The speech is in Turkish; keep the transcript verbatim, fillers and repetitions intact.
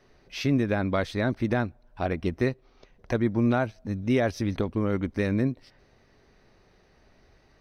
şimdiden başlayan Fidan hareketi. Tabii bunlar diğer sivil toplum örgütlerinin